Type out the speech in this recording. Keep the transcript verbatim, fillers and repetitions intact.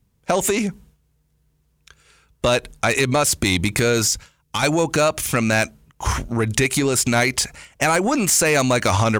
healthy, but I, it must be because I woke up from that ridiculous night, and I wouldn't say I'm like one hundred